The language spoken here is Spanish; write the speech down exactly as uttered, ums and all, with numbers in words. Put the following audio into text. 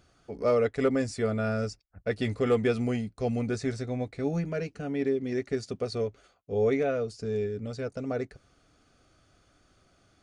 Ahora que lo mencionas, aquí en Colombia es muy común decirse como que, uy, marica, mire, mire que esto pasó. Oiga, usted no sea tan marica.